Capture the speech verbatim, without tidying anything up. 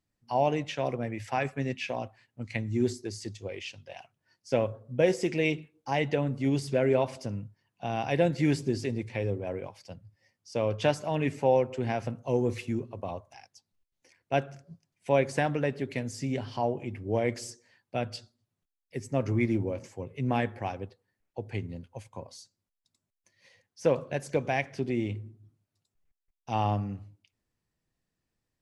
hourly chart or maybe five minute chart and can use this situation there. So basically, I don't use very often, uh, I don't use this indicator very often. So just only for to have an overview about that. But for example, that you can see how it works, but it's not really worthwhile in my private opinion, of course. So let's go back to the um,